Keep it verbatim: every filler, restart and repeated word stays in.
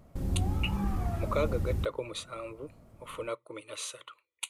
Mukaaga gattako musanvu ofuna kkumi na ssatu.